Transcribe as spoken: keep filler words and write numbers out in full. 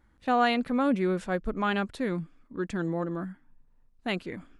"Shall I incommode you if I put mine up too?" returned Mortimer. "Thank you.